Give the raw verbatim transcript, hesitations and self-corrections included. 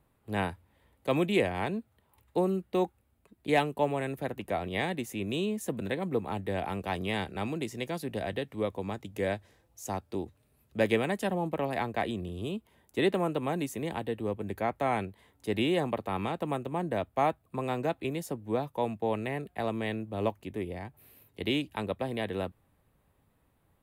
Nah, kemudian untuk yang komponen vertikalnya di sini sebenarnya kan belum ada angkanya, namun di sini kan sudah ada dua koma tiga satu. Bagaimana cara memperoleh angka ini? Jadi teman-teman di sini ada dua pendekatan. Jadi yang pertama teman-teman dapat menganggap ini sebuah komponen elemen balok gitu ya. Jadi anggaplah ini adalah